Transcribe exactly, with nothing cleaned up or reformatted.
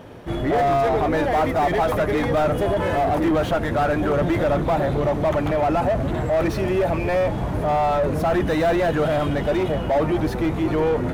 हमें इस बात का आभास था कि इस बार अतिवर्षा के कारण जो रबी का रकबा है वो रकबा बनने वाला है और इसीलिए हमने आ, सारी तैयारियां जो है हमने करी है। बावजूद इसके कि जो